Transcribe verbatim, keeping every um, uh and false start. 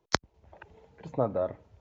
Краснодар